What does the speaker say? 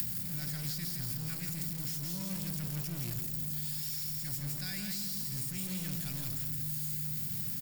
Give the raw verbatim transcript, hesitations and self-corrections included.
la camiseta, una vez con sudor y otra con lluvia, que afrontáis el frío y el calor.